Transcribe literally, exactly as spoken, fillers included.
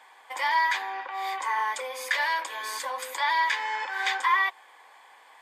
How this girl gets so fly.